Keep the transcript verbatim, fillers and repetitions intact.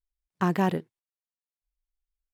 上がる。